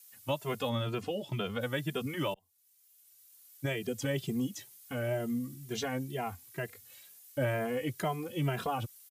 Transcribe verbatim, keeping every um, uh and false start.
Wat wordt dan de volgende? Weet je dat nu al? Nee, dat weet je niet. Um, er zijn, ja, kijk, uh, ik kan in mijn glazen